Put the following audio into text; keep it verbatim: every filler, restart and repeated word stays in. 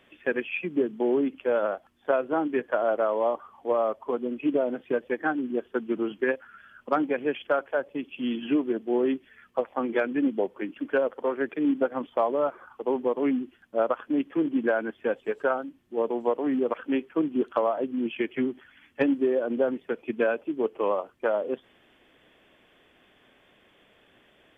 سەرشی بێت بۆەوەی کە سازان بێتە ئاراوە و کۆدەنجی دانە سیاسەکانی لەسەر دروست بێ ڕەنگە هێشتا کاتێکی زوو بێ بۆی هەڵسەنگاندنی بۆ بکەین چونکە پرۆژەکەی بەرهەم ساڵە ڕوبەڕووی ڕخنەی توندی لانە سیاسیەکان و ڕوبەڕووی ڕخنەی توندی قەواعید نیشێتی و هەندێ ئەندامی سەرکردایەتی بۆتەوە کە ئێستا